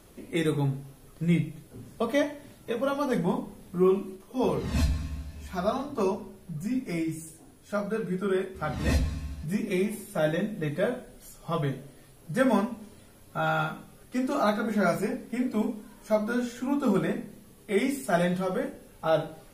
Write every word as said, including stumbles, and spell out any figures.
এরকম নিট। ওকে, এরপর আমরা দেখবো রুল ফোর। সাধারণত জিএইচ শব্দের ভিতরে থাকলে জিএইচ সাইলেন্ট লেটার হবে। যেমন কিন্তু আরেকটা বিষয় আছে, কিন্তু শব্দের শুরুতে হলে এইচ সাইলেন্ট হবে আর